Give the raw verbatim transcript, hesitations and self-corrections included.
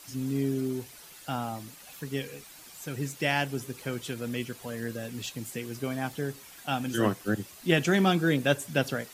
new, um, I forget. So his dad was the coach of a major player that Michigan State was going after. Um, and Draymond like, Green. Yeah, Draymond Green. That's that's right.